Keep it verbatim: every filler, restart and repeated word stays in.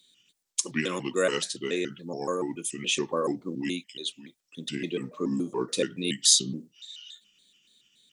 I'll be on the grass today and tomorrow to finish up our open week as we continue to improve our techniques and